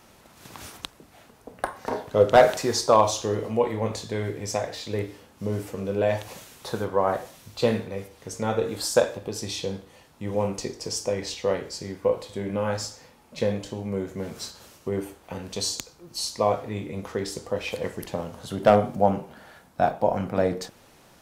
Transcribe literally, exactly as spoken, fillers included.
Go back to your star screw, and what you want to do is actually move from the left to the right gently, because now that you've set the position, you want it to stay straight. So you've got to do nice, gentle movements with, and just slightly increase the pressure every time, because we don't want that bottom blade